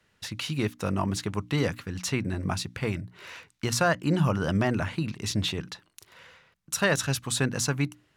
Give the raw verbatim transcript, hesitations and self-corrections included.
skal kigge efter, når man skal vurdere kvaliteten af en marcipan, ja, så er indholdet af mandler helt essentielt. treogtres procent er så vidt